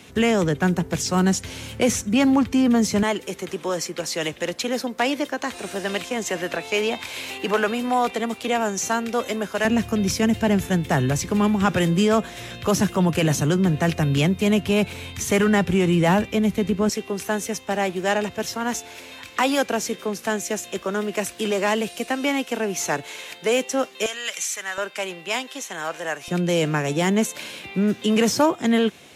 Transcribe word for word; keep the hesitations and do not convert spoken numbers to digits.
empleo de tantas personas. Es bien multidimensional este tipo de situaciones, pero Chile es un país de catástrofes, de emergencias, de tragedia, y por lo mismo tenemos que ir avanzando en mejorar las condiciones para enfrentarlo, así como hemos aprendido cosas como que la salud mental también tiene que ser una prioridad en este tipo de circunstancias para ayudar a las personas. Hay otras circunstancias económicas y legales que también hay que revisar. De hecho, el senador Karim Bianchi, senador de la región de Magallanes, ingresó en el